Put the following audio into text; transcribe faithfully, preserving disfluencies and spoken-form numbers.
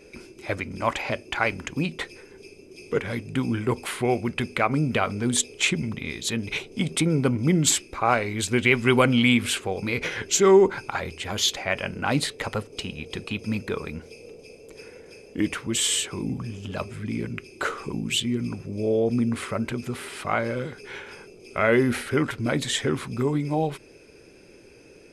having not had time to eat. But I do look forward to coming down those chimneys and eating the mince pies that everyone leaves for me, so I just had a nice cup of tea to keep me going. It was so lovely and cosy and warm in front of the fire. I felt myself going off